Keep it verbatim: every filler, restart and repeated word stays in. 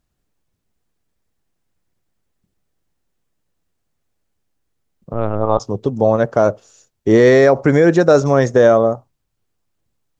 Aham, nossa, muito bom, né, cara? E é o primeiro dia das mães dela.